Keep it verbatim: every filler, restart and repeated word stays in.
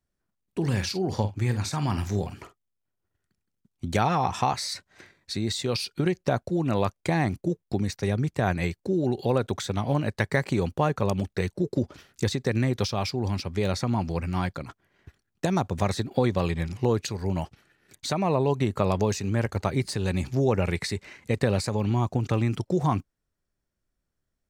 Tulee sulho vielä samana vuonna. Jaahas. Siis jos yrittää kuunnella käen kukkumista ja mitään ei kuulu, oletuksena on, että käki on paikalla, mutta ei kuku ja siten neito saa sulhonsa vielä saman vuoden aikana. Tämäpä varsin oivallinen loitsuruno. Samalla logiikalla voisin merkata itselleni vuodariksi Etelä-Savon maakuntalintu Kuhan